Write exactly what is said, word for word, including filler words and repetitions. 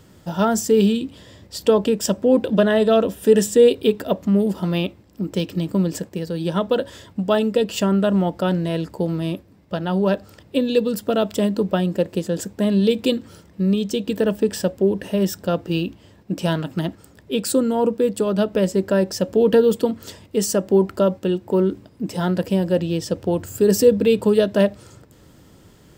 यहाँ से ही स्टॉक एक सपोर्ट बनाएगा और फिर से एक अप मूव हमें देखने को मिल सकती है। तो यहाँ पर बाइंग का एक शानदार मौका नेल्को में बना हुआ है। इन लेवल्स पर आप चाहें तो बाइंग करके चल सकते हैं, लेकिन नीचे की तरफ एक सपोर्ट है, इसका भी ध्यान रखना है। एक सौ नौ रुपये चौदह पैसे का एक सपोर्ट है दोस्तों, इस सपोर्ट का बिल्कुल ध्यान रखें। अगर ये सपोर्ट फिर से ब्रेक हो जाता है